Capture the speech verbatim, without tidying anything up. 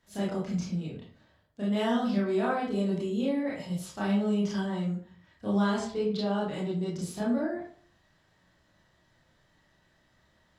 cycle continued. But now here we are at the end of the year, and it's finally time. The last big job ended mid-December.